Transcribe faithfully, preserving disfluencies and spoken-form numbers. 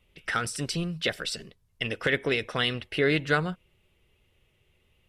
Constantine Jefferson in the critically acclaimed period drama?